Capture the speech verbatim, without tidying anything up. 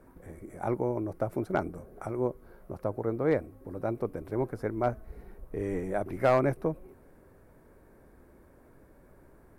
eh, algo no está funcionando, algo no está ocurriendo bien. Por lo tanto, tendremos que ser más eh, aplicados en esto.